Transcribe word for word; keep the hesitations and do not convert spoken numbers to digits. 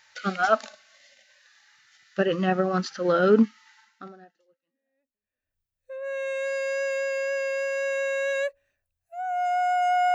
come up, but it never wants to load. I'm gonna have to look.